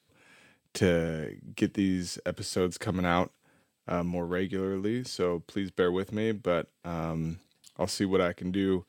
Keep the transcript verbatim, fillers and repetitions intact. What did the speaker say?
to get these episodes coming out uh, more regularly. So please bear with me, but um, I'll see what I can do